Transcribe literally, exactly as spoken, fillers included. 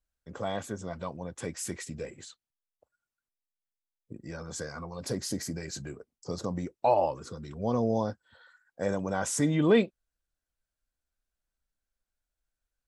in classes, and I don't want to take sixty days. You understand? I don't want to take sixty days to do it. So it's going to be all, it's going to be one-on-one. And then when I send you link,